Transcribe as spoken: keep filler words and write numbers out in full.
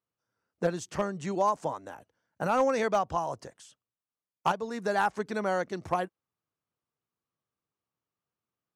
that has turned you off on that. And I don't want to hear about politics. I believe that African-American pride